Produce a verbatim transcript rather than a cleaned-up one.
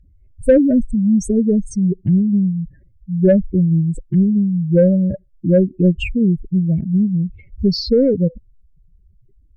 Say yes to you. Say yes to owning your feelings, owning your, your, your truth in that moment, to share it with